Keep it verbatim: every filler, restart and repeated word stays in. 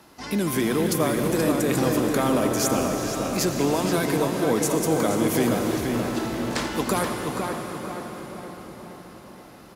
In een wereld waar iedereen tegenover elkaar lijkt te staan, is het belangrijker dan ooit dat we elkaar weer vinden. Elkaar, elkaar.